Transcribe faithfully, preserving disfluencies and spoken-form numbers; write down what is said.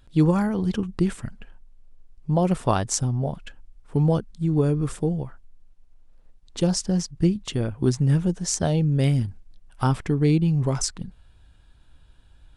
You are a little different, modified somewhat from what you were before. Just as Beecher was never the same man after reading Ruskin.